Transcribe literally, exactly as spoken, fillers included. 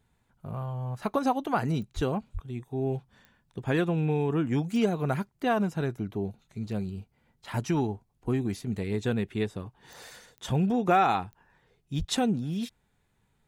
어, 사건 사고도 많이 있죠. 그리고 또 반려동물을 유기하거나 학대하는 사례들도 굉장히 자주 보이고 있습니다. 예전에 비해서. 정부가 이천이십